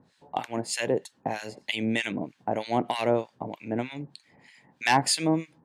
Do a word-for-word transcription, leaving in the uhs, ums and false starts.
I want to set it as a minimum. I don't want auto, I want minimum. Maximum,